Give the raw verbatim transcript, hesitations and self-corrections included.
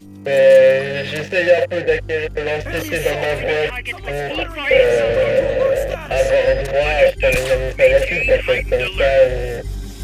Euh, j'essaye un peu d'acquérir l'entité dans ma boîte pour euh, avoir droit à acheter les manipulations, ça fait comme ça.